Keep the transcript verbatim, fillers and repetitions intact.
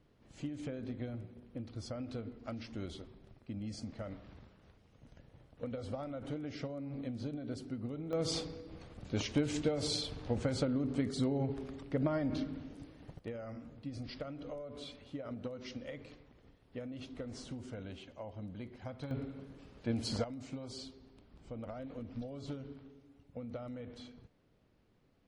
vielfältige, interessante Anstöße genießen kann. Und das war natürlich schon im Sinne des Begründers, des Stifters, Professor Ludwig, so gemeint, der diesen Standort hier am Deutschen Eck ja nicht ganz zufällig auch im Blick hatte, den Zusammenfluss von Rhein und Mosel und damit